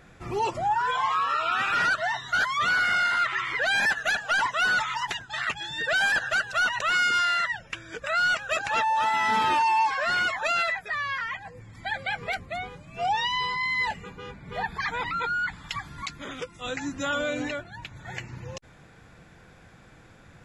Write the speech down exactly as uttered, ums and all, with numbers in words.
Aziz